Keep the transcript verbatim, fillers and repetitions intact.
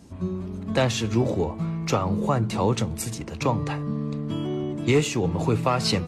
但是如果转换调整自己的状态，也许我们会发现